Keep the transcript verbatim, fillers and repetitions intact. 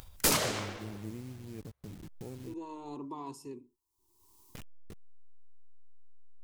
الإنجليزي رقم إيطالي. كده أربعة سر.